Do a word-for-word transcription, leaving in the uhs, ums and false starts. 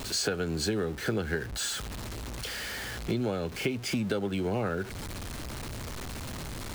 seventy kilohertz. Meanwhile, K T W R